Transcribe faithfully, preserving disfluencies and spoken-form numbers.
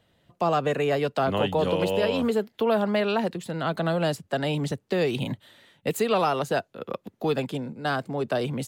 palaveria, jotain no kokoontumista. Joo. Ja ihmiset, tuleehan meidän lähetyksen aikana yleensä tänne ihmiset töihin. Että sillä lailla sä kuitenkin näet muita ihmis,